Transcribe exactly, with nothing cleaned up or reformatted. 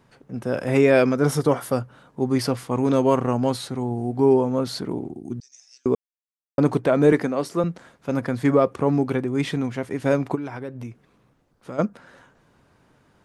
انت هي مدرسة تحفة، وبيسفرونا برا مصر وجوه مصر و... انا كنت امريكان اصلا، فانا كان في بقى بروم وجراديويشن ومش عارف ايه، فاهم كل الحاجات دي، فاهم.